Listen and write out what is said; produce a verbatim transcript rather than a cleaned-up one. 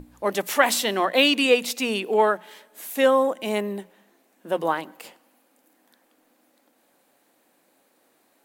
or depression or A D H D or fill in the blank.